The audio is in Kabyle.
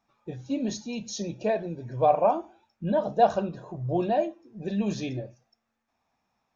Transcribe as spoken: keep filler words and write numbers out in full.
D timest i yettenkaren deg berra neɣ daxel n tkebbunayt d lluzinat.